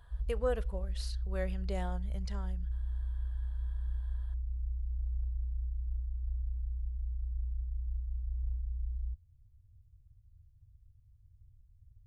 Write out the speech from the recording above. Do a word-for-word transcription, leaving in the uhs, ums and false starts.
It would, of course, wear him down in time.